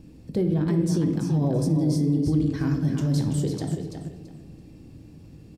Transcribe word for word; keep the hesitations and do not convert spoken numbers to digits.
对，比较安静，然后甚至是你不理他，他可能就会想睡觉睡觉。